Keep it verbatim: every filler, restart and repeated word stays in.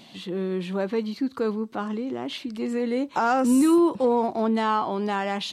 Je, je vois pas du tout de quoi vous parlez là. Je suis désolée. Ah, Nous, on, on a, on a la chance